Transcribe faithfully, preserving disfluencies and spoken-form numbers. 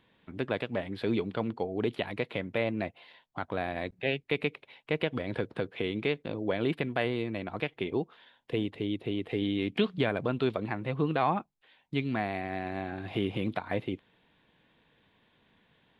Tức là các bạn sử dụng công cụ để chạy các campaign này, hoặc là cái cái cái cái các bạn thực thực hiện cái ờ, quản lý fanpage này nọ các kiểu, thì thì thì thì trước giờ là bên tôi vận hành theo hướng đó. Nhưng mà thì hiện tại thì